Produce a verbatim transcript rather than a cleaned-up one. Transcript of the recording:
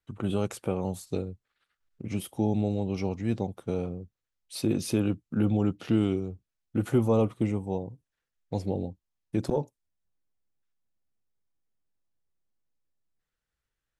plusieurs expériences euh, jusqu'au moment d'aujourd'hui. Donc, euh, c'est, c'est le, le mot le plus, le plus valable que je vois en ce moment. Et toi?